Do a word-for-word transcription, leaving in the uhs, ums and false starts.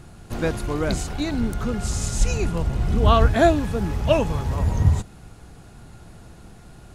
Bets for rest. It's inconceivable to our elven overlords.